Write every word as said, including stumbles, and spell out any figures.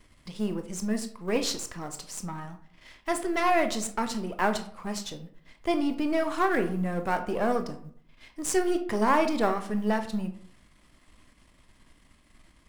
He, with his most gracious cast of smile, "As the marriage is utterly out of question, there need be no hurry, you know, about the earldom." And so he glided off and left me